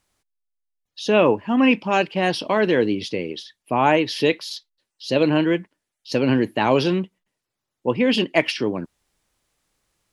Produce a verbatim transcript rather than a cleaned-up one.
So, how many podcasts are there these days? Five, six, seven hundred, seven hundred thousand? Well, here's an extra one.